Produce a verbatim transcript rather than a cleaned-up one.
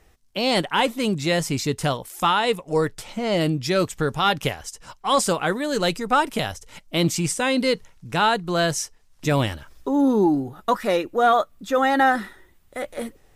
And I think Jesse should tell five or ten jokes per podcast. Also, I really like your podcast. And she signed it, God bless, Joanna. Ooh, okay. Well, Joanna, uh,